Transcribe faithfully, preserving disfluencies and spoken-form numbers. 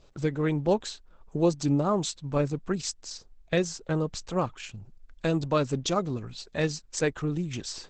The Green Box was denounced by the priests as an obstruction and by the jugglers as sacrilegious.